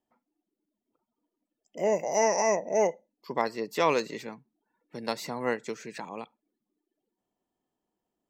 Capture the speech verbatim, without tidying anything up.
嗷嗷嗷嗷！猪八戒叫了几声，闻到香味儿就睡着了。